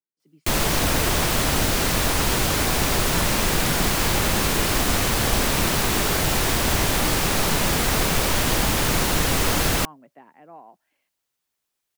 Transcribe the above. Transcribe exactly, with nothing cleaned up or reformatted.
to be wrong with that at all.